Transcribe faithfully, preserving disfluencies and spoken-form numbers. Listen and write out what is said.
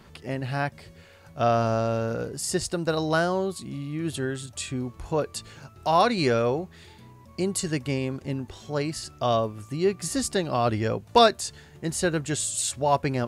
and hack uh, system that allows users to put audio into the game in place of the existing audio, but instead of just swapping out